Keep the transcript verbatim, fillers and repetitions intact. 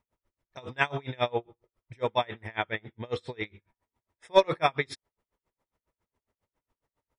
Uh, now we know Joe Biden having mostly photocopies